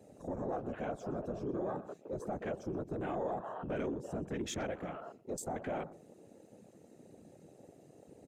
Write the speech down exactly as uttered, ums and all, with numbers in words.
خۆنەواتە کاتچوونەتە ژوورەوە ئێستا کاتچوونەتە ناوەوە بەرەو سەنتەری شارەکە ئێستاکە